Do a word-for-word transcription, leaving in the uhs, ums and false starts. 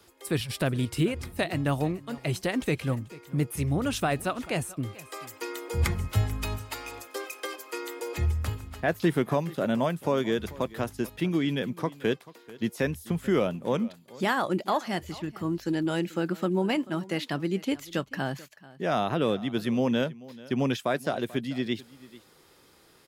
Zwischen Stabilität, Veränderung und echter Entwicklung. Mit Simone Schweizer und Gästen. Herzlich willkommen zu einer neuen Folge des Podcastes Pinguine im Cockpit, Lizenz zum Führen. Und? Ja, und auch herzlich willkommen zu einer neuen Folge von Moment noch, der Stabilitätsjobcast. Ja, hallo, liebe Simone. Simone Schweizer, alle für die, die dich